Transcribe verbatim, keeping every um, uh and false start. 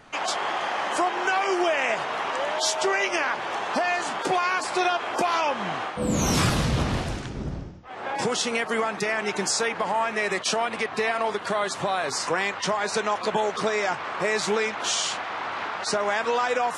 From nowhere, Stringer has blasted a bum. Pushing everyone down, you can see behind there, they're trying to get down all the Crows players. Grant tries to knock the ball clear. Here's Lynch. So Adelaide off